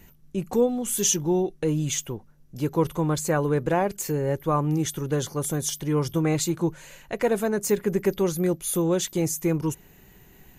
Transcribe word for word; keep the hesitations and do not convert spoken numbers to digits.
E como se chegou a isto? De acordo com Marcelo Ebrard, atual Ministro das Relações Exteriores do México, a caravana de cerca de catorze mil pessoas que em setembro